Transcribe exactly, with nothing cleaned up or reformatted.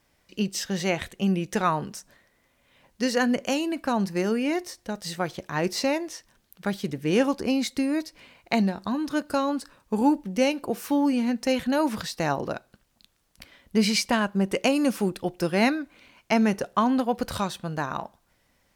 iets gezegd in die trant. Dus aan de ene kant wil je het, dat is wat je uitzendt, wat je de wereld instuurt. En aan de andere kant roep, denk of voel je het tegenovergestelde. Dus je staat met de ene voet op de rem en met de andere op het gaspedaal.